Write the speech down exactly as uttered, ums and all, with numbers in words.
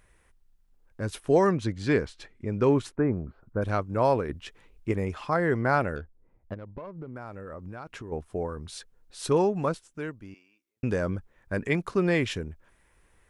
As forms exist in those things that have knowledge in a higher manner and above the manner of natural forms, so must there be in them an inclination